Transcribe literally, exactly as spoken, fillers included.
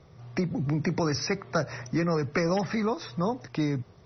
tipo, un tipo de secta lleno de pedófilos, ¿no? Que